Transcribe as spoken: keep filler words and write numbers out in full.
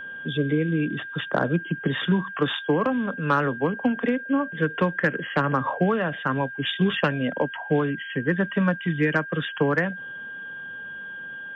želeli izpostaviti prisluh prostorom malo bolj konkretno, zato ker sama hoja, samo poslušanje ob hoji seveda tematizira prostore.